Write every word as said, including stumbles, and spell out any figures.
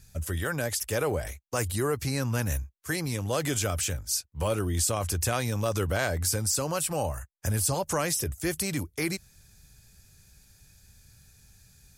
But for your next getaway, like European linen, premium luggage options, buttery soft Italian leather bags, and so much more. And it's all priced at fifty to eighty